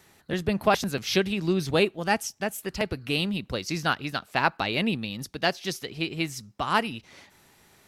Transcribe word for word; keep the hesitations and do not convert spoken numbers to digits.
There's been questions of should he lose weight? Well, that's that's the type of game he plays. He's not he's not fat by any means, but that's just his body